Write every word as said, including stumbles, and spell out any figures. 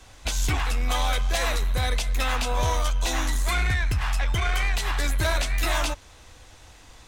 Shooting all day, is that a camera or a ooze? What is? Hey, what is? Is that a camera?